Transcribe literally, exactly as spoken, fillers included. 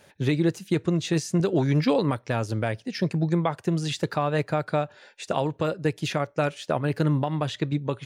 regülatif yapının içerisinde oyuncu olmak lazım belki de. Çünkü bugün baktığımızda işte K V K K, işte Avrupa'daki şartlar, işte Amerika'nın bambaşka bir bakış